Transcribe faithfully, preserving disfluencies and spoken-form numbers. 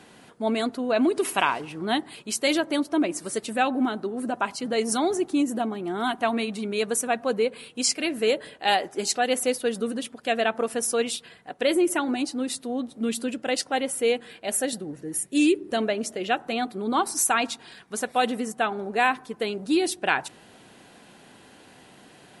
O momento é muito frágil, né? Esteja atento também. Se você tiver alguma dúvida, a partir das onze e quinze da manhã até o meio-dia e meia, você vai poder escrever, uh, esclarecer suas dúvidas, porque haverá professores uh, presencialmente no estúdio, no estúdio para esclarecer essas dúvidas. E também esteja atento, no nosso site você pode visitar um lugar que tem guias práticos.